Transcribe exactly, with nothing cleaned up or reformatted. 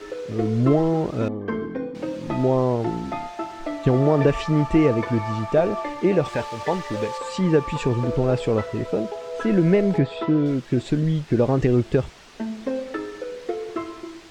euh, moins, euh, moins, qui ont moins d'affinité avec le digital, et leur faire comprendre que bah, s'ils appuient sur ce bouton-là sur leur téléphone, c'est le même que, ce, que celui que leur interrupteur